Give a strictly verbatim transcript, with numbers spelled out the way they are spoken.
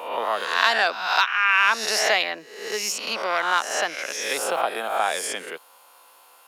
I know. I'm just saying. These people are not centrists. They self-identify as centrists.